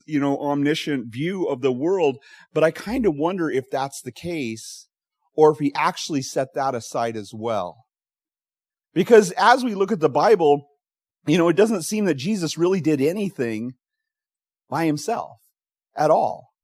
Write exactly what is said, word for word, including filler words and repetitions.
you know, omniscient view of the world. But I kind of wonder if that's the case, or if he actually set that aside as well. Because as we look at the Bible, you know, it doesn't seem that Jesus really did anything by himself at all.